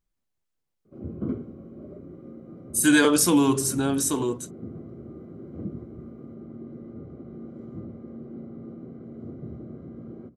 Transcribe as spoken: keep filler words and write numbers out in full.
Cinema absoluto, cinema absoluto.